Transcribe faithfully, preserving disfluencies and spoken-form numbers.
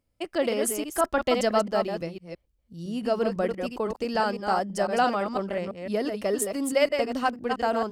ಕಡೆ ಸಿಕ್ಕಾಪಟ್ಟೆ ಜವಾಬ್ದಾರಿ ಇದೆ. ಈಗ ಅವ್ರು ಬಡ್ತಿ ಕೊಡ್ತಿಲ್ಲ ಅಂತ ಜಗಳ ಮಾಡ್ಕೊಂಡ್ರೆ ಎಲ್ಲಿ ಕೆಲ್ಸದಿಂದ್ಲೇ ತೆಗ್ದ್‌ಹಾಕ್ಬಿಡ್ತಾರೋ ಅಂತ.